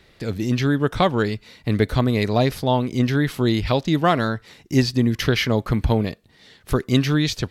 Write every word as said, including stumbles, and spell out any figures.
of injury recovery and becoming a lifelong injury-free, healthy runner is the nutritional component. For injuries to